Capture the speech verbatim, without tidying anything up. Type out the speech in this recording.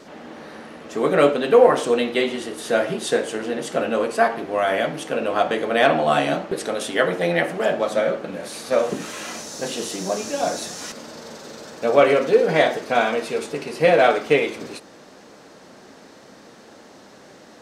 So we're going to open the door so it engages its uh, heat sensors, and it's going to know exactly where I am. It's going to know how big of an animal I am. It's going to see everything in infrared once I open this. So let's just see what he does. Now what he'll do half the time is he'll stick his head out of the cage with his